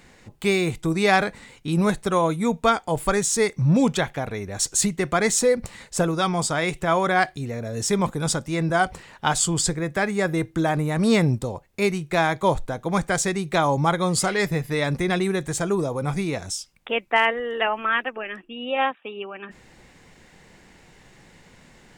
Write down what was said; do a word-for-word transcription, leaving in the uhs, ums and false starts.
qué estudiar y nuestro YUPA ofrece muchas carreras. Si te parece, saludamos a esta hora y le agradecemos que nos atienda a su secretaria de Planeamiento, Erika Acosta. ¿Cómo estás, Erika? Omar González desde Antena Libre te saluda. Buenos días. ¿Qué tal, Omar? Buenos días y buenos